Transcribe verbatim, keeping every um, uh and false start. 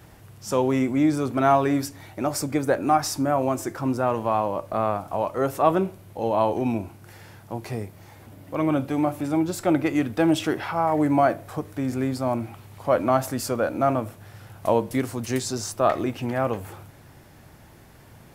So we, we use those banana leaves, and also gives that nice smell once it comes out of our, uh, our earth oven or our umu. Okay, what I'm going to do, Muffy, is I'm just going to get you to demonstrate how we might put these leaves on quite nicely so that none of our beautiful juices start leaking out of